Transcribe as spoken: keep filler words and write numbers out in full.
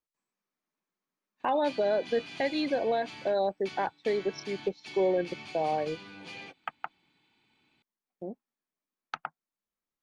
However, the Teddy that left Earth is actually the Super Skrull in disguise. Hmm?